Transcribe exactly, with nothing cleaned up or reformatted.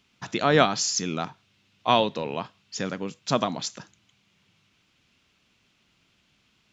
lähti ajaa sillä autolla sieltä kuin satamasta.